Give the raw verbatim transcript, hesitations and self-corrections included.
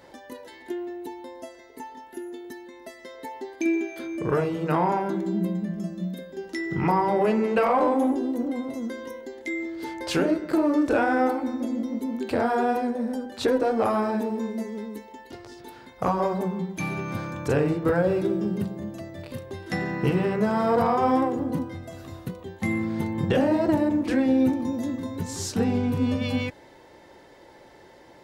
Rain on my window, trickle down, capture the light of daybreak, in and out of dead end dreams, sleep.